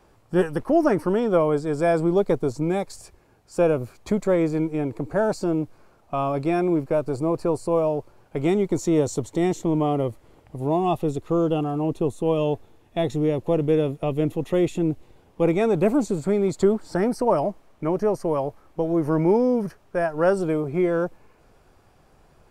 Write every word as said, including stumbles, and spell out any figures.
The, the cool thing for me though is, is as we look at this next set of two trays in, in comparison, uh, again we've got this no-till soil. Again, you can see a substantial amount of, of runoff has occurred on our no-till soil. Actually, we have quite a bit of, of infiltration. But again, the difference between these two, same soil, no-till soil, but we've removed that residue here.